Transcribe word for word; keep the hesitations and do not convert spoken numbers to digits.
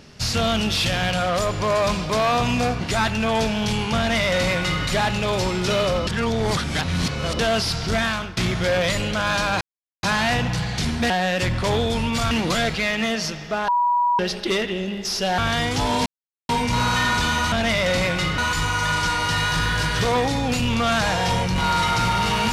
Sunshine up above, got no money, got no love. Dust ground deeper in my hide. Had a cold man working his body just get inside. Money, cold mine.